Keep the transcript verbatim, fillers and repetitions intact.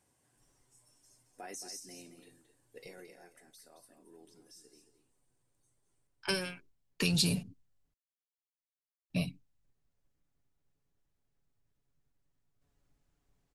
Baisus named the area after himself and ruled in the city. Hum, entendi. É.